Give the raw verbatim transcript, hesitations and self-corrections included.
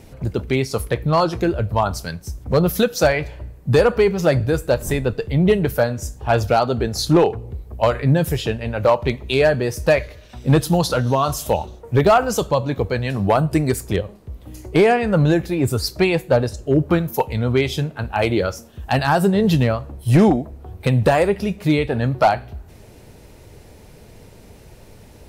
with the pace of technological advancements. But on the flip side, there are papers like this that say that the Indian defense has rather been slow or inefficient in adopting A I-based tech in its most advanced form. Regardless of public opinion, one thing is clear. A I in the military is a space that is open for innovation and ideas, and as an engineer, you can directly create an impact